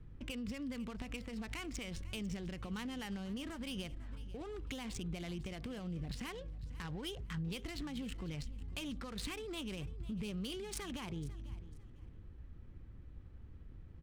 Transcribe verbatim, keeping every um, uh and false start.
que ens hem d'emportar aquestes vacances? Ens el recomana la Noemí Rodríguez, un clàssic de la literatura universal, avui amb lletres majúscules. El corsari negre, d'Emilio Salgari.